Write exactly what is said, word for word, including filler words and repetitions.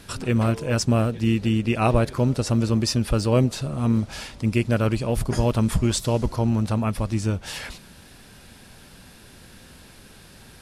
Eben halt erstmal die, die, die Arbeit kommt, das haben wir so ein bisschen versäumt, haben den Gegner dadurch aufgebaut, haben ein frühes Tor bekommen und haben einfach diese